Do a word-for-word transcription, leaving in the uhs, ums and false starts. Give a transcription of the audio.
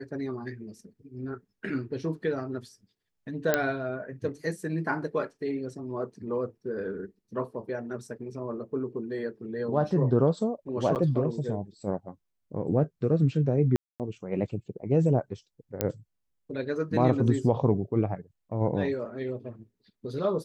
تانية معاها مثلا. انا بشوف كده عن نفسي. انت انت بتحس ان انت عندك وقت تاني مثلا، وقت اللي هو ت- ترفه فيه عن نفسك مثلا، ولا كله كلية كلية وقت ومشروع الدراسة ومشروع وقت تخرج الدراسة وكده؟ صعب الصراحة. آه، وقت الدراسة مش هكدب عليك بيبقى صعب شوية، لكن في الأجازة لا قشطة. ب- في الاجازة الدنيا بعرف أدوس لذيذة. وأخرج وكل حاجة. اه اه. ايوه ايوه فاهم. بس لا بس